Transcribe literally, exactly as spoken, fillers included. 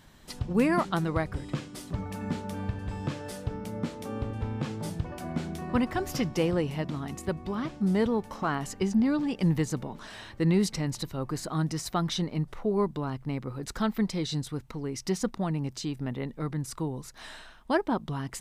We're on the record. When it comes to daily headlines, the black middle class is nearly invisible. The news tends to focus on dysfunction in poor black neighborhoods, confrontations with police, disappointing achievement in urban schools. What about blacks